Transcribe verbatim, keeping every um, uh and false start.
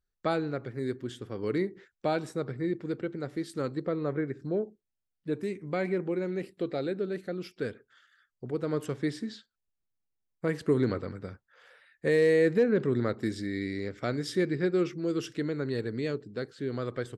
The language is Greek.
Πάλι ένα παιχνίδι που είσαι στο φαβορί, πάλι σε ένα παιχνίδι που δεν πρέπει να αφήσει τον αντίπαλο να βρει ρυθμό, γιατί η Bayern μπορεί να μην έχει το ταλέντο, αλλά έχει καλούς σουτέρ. Οπότε, άμα τους αφήσεις, θα έχεις προβλήματα μετά. Ε, δεν με προβληματίζει η εμφάνιση. Αντιθέτως, μου έδωσε και εμένα μια ηρεμία ότι εντάξει, η ομάδα πάει στο